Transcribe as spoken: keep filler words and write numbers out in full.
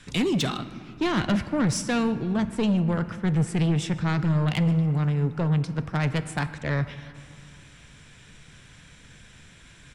Any job. Yeah, of course. So let's say you work for the city of Chicago and then you want to go into the private sector.